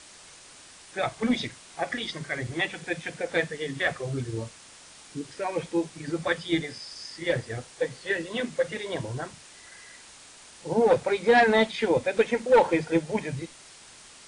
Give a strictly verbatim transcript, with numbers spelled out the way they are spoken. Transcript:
Так, плюсик. Отлично, коллеги. У меня что-то что какая-то бяка вылезла. Написала, что из-за потери связи. А, кстати, связи не было, потери не было, да? Вот, про идеальный отчет. Это очень плохо, если будет